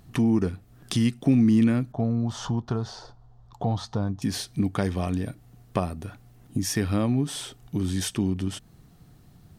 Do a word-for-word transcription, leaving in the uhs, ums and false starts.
cultura que culmina com os sutras constantes no Kaivalya Pada. Encerramos os estudos